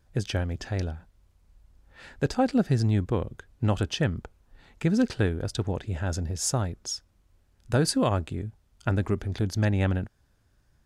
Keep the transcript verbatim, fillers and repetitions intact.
is Jeremy Taylor. The title of his new book, Not a Chimp, gives a clue as to what he has in his sights. Those who argue, and the group includes many eminent